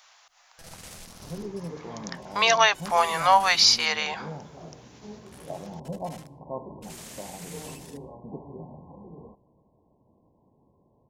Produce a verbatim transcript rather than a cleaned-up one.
Милая пони, новые серии.